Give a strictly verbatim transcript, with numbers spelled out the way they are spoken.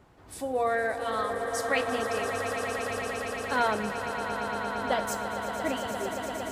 for um, spray painting. Um, that's pretty easy.